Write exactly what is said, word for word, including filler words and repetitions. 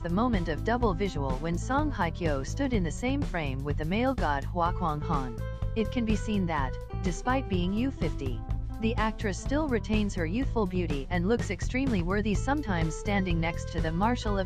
the moment of double visual when Song Hye-kyo stood in the same frame with the male god Hwa Kwang-han. It can be seen that, despite being U fifty, the actress still retains her youthful beauty and looks extremely worthy, sometimes standing next to the Marshal of